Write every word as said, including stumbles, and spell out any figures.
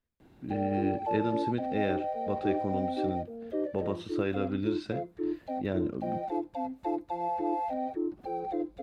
Ee, Adam Smith eğer Batı ekonomisinin babası sayılabilirse, yani